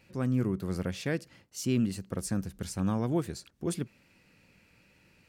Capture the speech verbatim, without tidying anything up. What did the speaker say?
планируют возвращать семьдесят процентов персонала в офис после